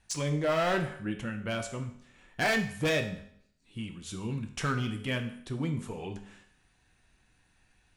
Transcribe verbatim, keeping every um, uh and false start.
Lingard, returned Bascom. And then, he resumed, turning again to Wingfold,